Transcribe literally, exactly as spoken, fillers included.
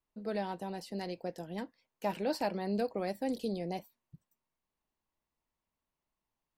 Footballeur international équatorien Carlos Armando Gruezo Quiñónez.